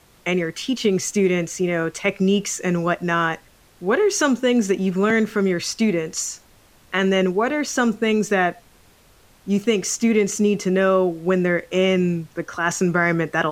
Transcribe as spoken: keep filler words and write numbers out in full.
and you're teaching students, you know, techniques and whatnot, what are some things that you've learned from your students? And then what are some things that you think students need to know when they're in the class environment that'll